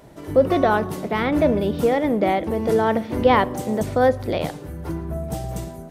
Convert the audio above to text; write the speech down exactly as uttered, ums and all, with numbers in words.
Put the dots randomly here and there with a lot of gaps in the first layer.